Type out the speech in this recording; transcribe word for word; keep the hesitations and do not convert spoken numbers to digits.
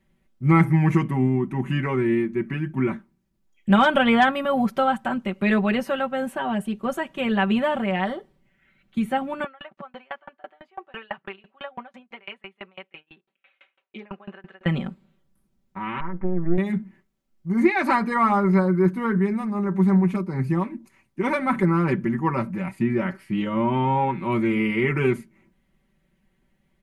No es mucho tu, tu giro de, de película. No, en realidad a mí me gustó bastante, pero por eso lo pensaba, así cosas que en la vida real quizás uno no les pondría tanta atención, pero en las películas uno se interesa y se mete y, y lo encuentra entretenido. Ah, qué bien. Sí, o sea, te digo, o sea, estuve viendo, no le puse mucha atención. Yo sé más que nada de películas de así de acción o de héroes.